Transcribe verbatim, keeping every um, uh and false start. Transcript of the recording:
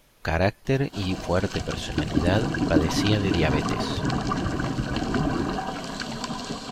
Carácter y fuerte personalidad, padecía de diabetes.